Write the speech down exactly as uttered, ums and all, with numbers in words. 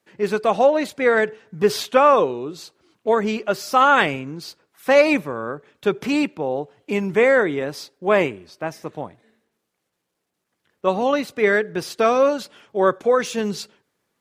is that the Holy Spirit bestows or He assigns favor to people in various ways. That's the point. The Holy Spirit bestows or apportions